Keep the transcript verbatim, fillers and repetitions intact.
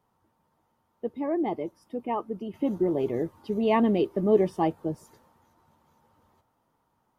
The paramedics took out the defibrillator to reanimate the motorcyclist.